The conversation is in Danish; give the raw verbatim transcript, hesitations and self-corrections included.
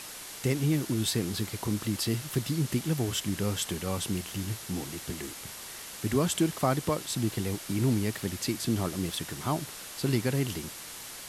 Den her udsendelse kan kun blive til, fordi en del af vores lyttere støtter os med et lille månedligt beløb. Vil du også støtte Kvartibolt, så vi kan lave endnu mere kvalitetsindhold om F C København, så ligger der et link.